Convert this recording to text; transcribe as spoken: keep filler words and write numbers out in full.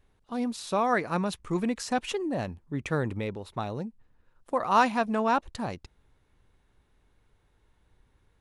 "I am sorry I must prove an exception, then," returned Mabel, smiling, "for I have no appetite."